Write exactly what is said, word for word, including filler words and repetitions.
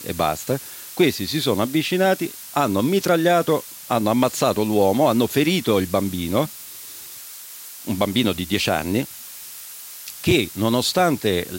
e basta. Questi si sono avvicinati, hanno mitragliato, hanno ammazzato l'uomo, hanno ferito il bambino, un bambino di dieci anni, che nonostante